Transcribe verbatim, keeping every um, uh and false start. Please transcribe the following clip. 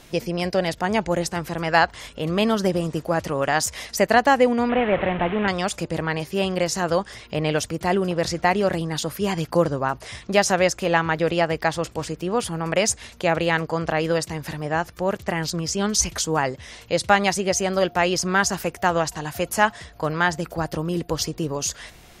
fallecimiento en España por esta enfermedad en menos de veinticuatro horas. Se trata de un hombre de treinta y un años que permanecía ingresado en el Hospital Universitario Reina Sofía de Córdoba. Ya sabes que la mayoría de casos positivos son hombres que habrían contraído esta enfermedad por transmisión sexual. España sigue siendo el país más afectado hasta la fecha, con más de cuatro mil positivos.